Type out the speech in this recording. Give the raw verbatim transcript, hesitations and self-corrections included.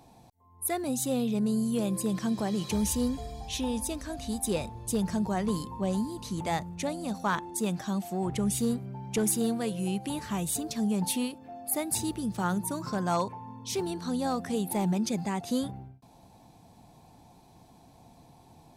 三门县人民医院健康管理中心是健康体检、健康管理为一体的专业化健康服务中心。中心位于滨海新城院区三期病房综合楼，市民朋友可以在门诊大厅